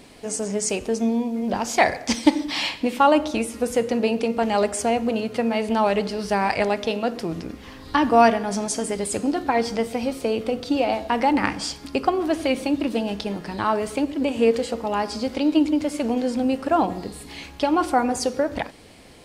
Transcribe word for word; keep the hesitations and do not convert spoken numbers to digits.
Essas receitas não dá certo. Me fala aqui se você também tem panela que só é bonita, mas na hora de usar ela queima tudo. Agora nós vamos fazer a segunda parte dessa receita, que é a ganache. E como vocês sempre veem aqui no canal, eu sempre derreto o chocolate de trinta em trinta segundos no micro-ondas, que é uma forma super prática.